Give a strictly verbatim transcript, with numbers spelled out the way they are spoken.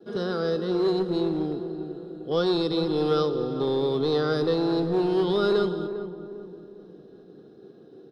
عليهم غير المغضوب عليهم ولا